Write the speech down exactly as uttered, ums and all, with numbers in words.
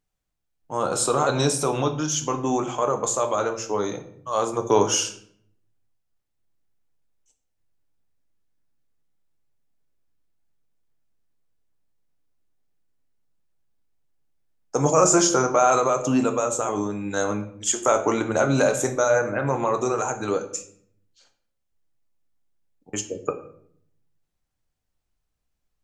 هو الصراحة انيستا ومودريتش برضو الحوار هيبقى صعب عليهم شوية، عايز نقاش. طب ما خلاص قشطة بقى، على بقى طويلة بقى يا صاحبي، ون- ونشوفها كل من قبل ألفين بقى، من أيام مارادونا لحد دلوقتي. قشطة.